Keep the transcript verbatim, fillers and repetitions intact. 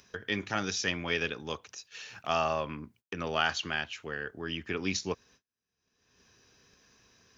in kind of the same way that it looked um, in the last match, where where you could at least look